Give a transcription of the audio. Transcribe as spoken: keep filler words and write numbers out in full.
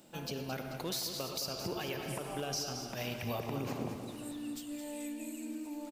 Injil Markus bab satu ayat empat belas sampai dua puluh.